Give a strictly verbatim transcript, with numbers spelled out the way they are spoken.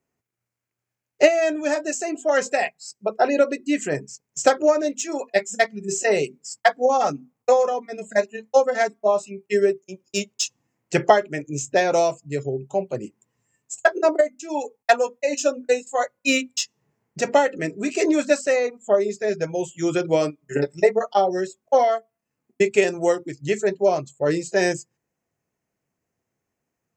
And we have the same four steps, but a little bit different. Step one and two, exactly the same. Step one, total manufacturing overhead costing period in each department instead of the whole company. Step number two, allocation base for each department. We can use the same, for instance, the most used one, direct labor hours, or we can work with different ones. For instance,